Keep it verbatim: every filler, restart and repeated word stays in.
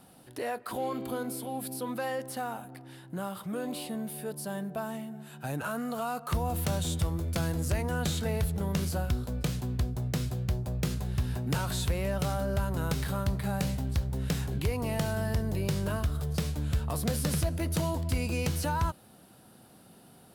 Der Kronprinz ruft zum Welttag, nach München führt sein Bein. Ein anderer Chor verstummt, ein Sänger schläft nun sacht. Nach schwerer, langer Krankheit ging er in die Nacht. Aus Mississippi trug die Gitarre